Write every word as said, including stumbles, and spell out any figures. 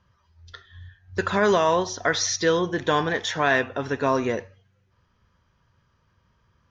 The Carlals are still the dominant tribe of the Galyat.